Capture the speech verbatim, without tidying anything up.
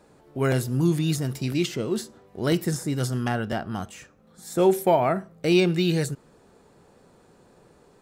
Whereas movies and T V shows, latency doesn't matter that much. So far, A M D has